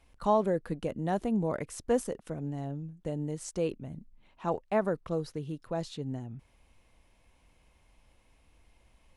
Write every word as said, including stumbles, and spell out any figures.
Calder could get nothing more explicit from them than this statement, however closely he questioned them.